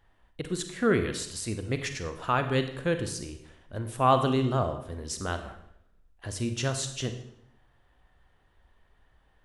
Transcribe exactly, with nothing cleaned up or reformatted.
It was curious to see the mixture of high-bred courtesy and fatherly love in his manner, as he just gen-